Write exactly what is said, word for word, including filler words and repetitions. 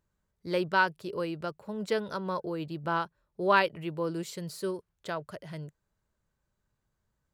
ꯂꯩꯕꯥꯛꯀꯤ ꯑꯣꯏꯕ ꯈꯣꯡꯖꯪ ꯑꯃ ꯑꯣꯏꯔꯤꯕ ꯋꯥꯏꯠ ꯔꯤꯚꯣꯂꯨꯁꯟꯁꯨ ꯆꯥꯎꯈꯠꯍꯟ